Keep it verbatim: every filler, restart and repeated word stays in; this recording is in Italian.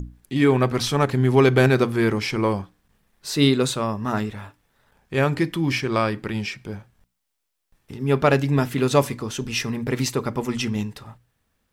Io una persona che mi vuole bene davvero ce l'ho. Sì, lo so, Mayra. E anche tu ce l'hai, principe. Il mio paradigma filosofico subisce un imprevisto capovolgimento.